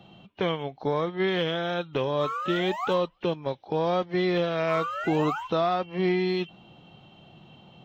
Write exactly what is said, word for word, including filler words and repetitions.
तुमको भी है धोती तो तुमको भी है कुर्ता भी।